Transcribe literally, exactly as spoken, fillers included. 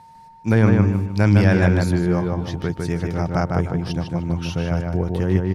Nagyon, nagyon nem jellemző a húsipari cégekre, a pápai húsnak vannak saját boltjai.